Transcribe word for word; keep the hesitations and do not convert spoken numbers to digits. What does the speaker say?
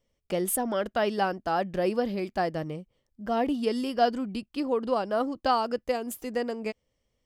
ಕೆಲ್ಸ ಮಾಡ್ತಾ ಇಲ್ಲ ಅಂತ ಡ್ರೈವರ್ ಹೇಳ್ತಾ ಇದಾನೆ. ಗಾಡಿ ಎಲ್ಲಿಗಾದ್ರೂ ಡಿಕ್ಕಿ ಹೊಡ್ದು ಅನಾಹುತ ಆಗತ್ತೆ ಅನ್ಸ್ತಿದೆ ನಂಗೆ.